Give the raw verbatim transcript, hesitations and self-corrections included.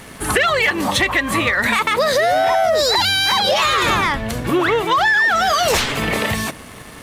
Zillion chickens here! Woohoo! Yeah! Yeah!